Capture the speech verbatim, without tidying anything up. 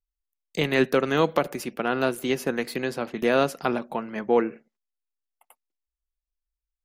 En el torneo participarán las diez selecciones afiliadas a la Conmebol.